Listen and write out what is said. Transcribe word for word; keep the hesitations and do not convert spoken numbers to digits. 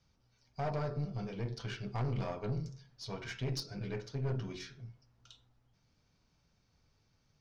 Arbeiten an elektrischen Anlagen sollte stets ein Elektriker durchführen.